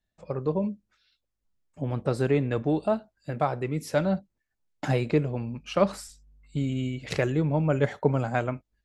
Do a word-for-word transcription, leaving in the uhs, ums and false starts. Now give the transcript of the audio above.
في أرضهم ومنتظرين نبوءة إن بعد مئة سنة هيجي لهم شخص يخليهم هم اللي يحكموا العالم.